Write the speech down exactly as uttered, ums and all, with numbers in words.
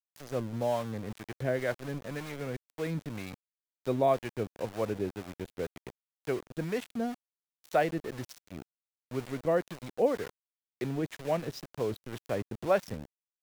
this is a long and intricate paragraph, and then, and then you're going to explain to me the logic of, of what it is that we just read together. So the Mishnah cited a dispute with regard to the order in which one is supposed to recite the blessing